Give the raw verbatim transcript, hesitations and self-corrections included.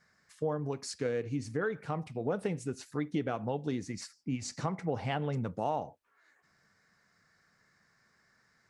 Form looks good. He's very comfortable. One of the things that's freaky about Mobley is he's he's comfortable handling the ball.